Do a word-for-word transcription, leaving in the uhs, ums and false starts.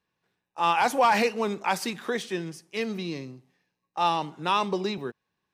Uh, that's why I hate when I see Christians envying um, non-believers.